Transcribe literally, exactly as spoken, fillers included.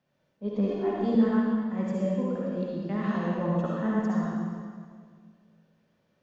你哋快啲啦!大姐夫佢哋而家喺黃竹坑站